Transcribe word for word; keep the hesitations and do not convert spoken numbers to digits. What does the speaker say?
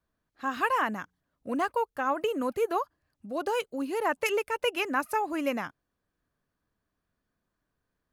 ᱦᱟᱦᱟᱲᱟ ᱟᱱᱟᱜ ! ᱚᱱᱟ ᱠᱚ ᱠᱟᱹᱣᱰᱤ ᱱᱚᱛᱷᱤ ᱫᱚ ᱵᱚᱫᱦᱚᱭ ᱩᱭᱦᱟᱹᱨ ᱟᱛᱮᱫ ᱞᱮᱠᱟᱛᱮᱜᱮ ᱱᱟᱥᱟᱣ ᱦᱩᱭ ᱞᱮᱱᱟ ᱾